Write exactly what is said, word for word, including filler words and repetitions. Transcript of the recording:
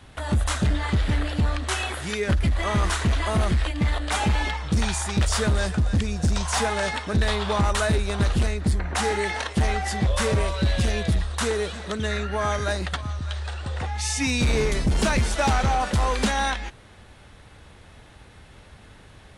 Yeah, uh, uh, D C chillin', P G chillin'. My name Wale and I came to get it, came to get it, came to get it. My name Wale. Shit, type start off oh nine.